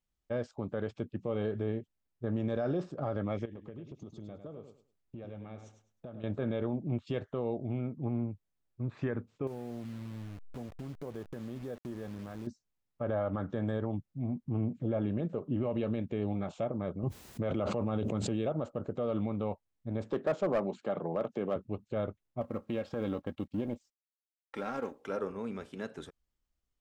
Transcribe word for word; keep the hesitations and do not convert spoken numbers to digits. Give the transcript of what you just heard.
es juntar este tipo de, de- de minerales, además de lo que dices, los enlatados. Y además también tener un, un cierto, un, un- un cierto mm, conjunto de semillas y de animales para mantener un, un- un- el alimento. Y obviamente unas armas, ¿no? Ver la forma de conseguir armas, porque todo el mundo, en este caso, va a buscar robarte, va a buscar apropiarse de lo que tú tienes. Claro, claro, ¿no? Imagínate, o sea.